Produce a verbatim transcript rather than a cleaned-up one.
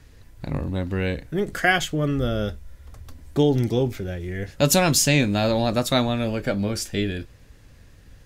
I don't remember it. I think Crash won the Golden Globe for that year. That's what I'm saying. That's why I wanted to look up most hated.